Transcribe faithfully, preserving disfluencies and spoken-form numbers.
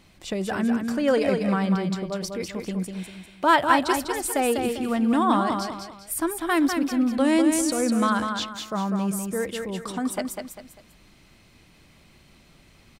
shows that I'm, I'm clearly open-minded to a lot of spiritual things. But, but I just want to say, if you are not, sometimes we can learn so much from these spiritual concepts.